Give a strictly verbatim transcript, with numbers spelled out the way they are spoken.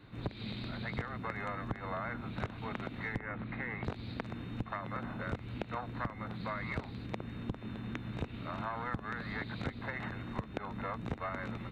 I think everybody ought to realize that this was a J F K promise and no promise by you. Uh, however, the expectations were built up by the